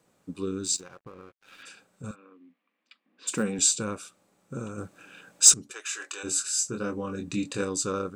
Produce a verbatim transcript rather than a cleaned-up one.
blues, Zappa, um, strange stuff, uh, some picture discs that I wanted details of,